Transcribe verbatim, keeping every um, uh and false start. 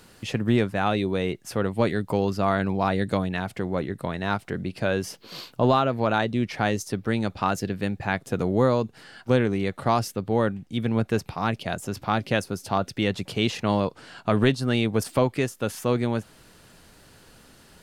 You should reevaluate sort of what your goals are and why you're going after what you're going after, because a lot of what I do tries to bring a positive impact to the world, literally across the board. Even with this podcast, this podcast was taught to be educational. Originally, it was focused. The slogan was